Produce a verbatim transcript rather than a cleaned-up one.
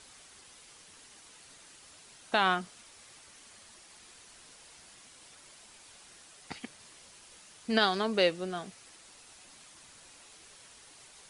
Tá. Não, não bebo, não.